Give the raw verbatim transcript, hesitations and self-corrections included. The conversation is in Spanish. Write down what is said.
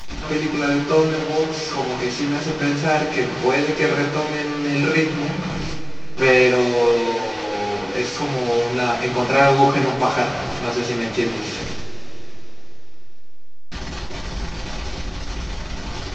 película de Thunderbolts como que sí me hace pensar que puede que retomen el ritmo, pero es como una, encontrar aguja en un pajar, no sé si me entiendes.